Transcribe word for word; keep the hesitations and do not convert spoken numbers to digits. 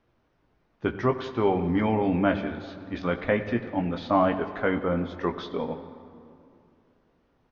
The drugstore Mural Measures is located on the side of Coburn's Drugstore.